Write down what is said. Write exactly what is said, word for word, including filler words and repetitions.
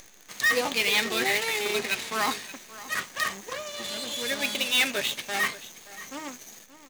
We all get ambushed. Look at the frog. What are we getting ambushed from?